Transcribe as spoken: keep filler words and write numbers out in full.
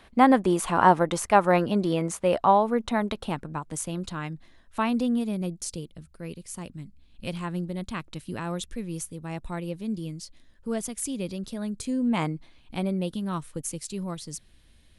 None of these, however, discovering Indians, they all returned to camp about the same time, finding it in a state of great excitement, it having been attacked a few hours previously by a party of Indians, who had succeeded in killing two men and in making off with sixty horses.